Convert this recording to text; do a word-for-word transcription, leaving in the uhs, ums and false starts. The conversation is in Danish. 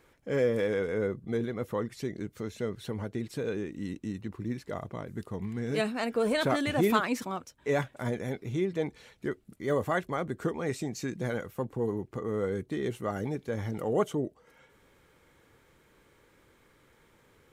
øh, medlem af Folketinget, på, som, som har deltaget i, i det politiske arbejde, vil komme med. Ja, han er gået hen og blevet lidt hele, erfaringsramt. Ja, han, han, hele den... Det, jeg var faktisk meget bekymret i sin tid, da han, for på, på D F's vegne, da han overtog